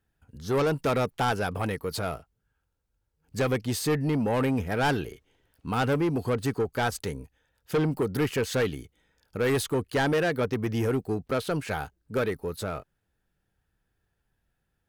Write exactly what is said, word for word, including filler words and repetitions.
ज्वलन्त र ताजा भनेको छ। जबकि सिडनी मर्निङ हेराल्डले माधवी मुखर्जीको कास्टिङ, फिल्मको दृश्य शैली र यसको क्यामेरा गतिविधिहरूको प्रशंसा गरेको छ।